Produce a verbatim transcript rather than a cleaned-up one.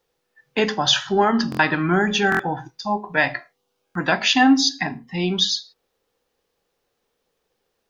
It was formed by the merger of Talkback Productions and Thames.